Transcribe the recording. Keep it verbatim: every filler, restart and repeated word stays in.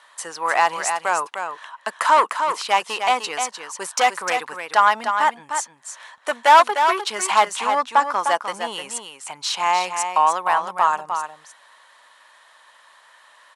were at his throat. A coat with shaggy edges was decorated with diamond buttons. The velvet breeches had jeweled buckles at the knees and shags all around the bottoms.